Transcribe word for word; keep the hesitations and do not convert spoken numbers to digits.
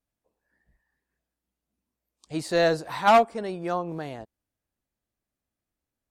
He says, how can a young man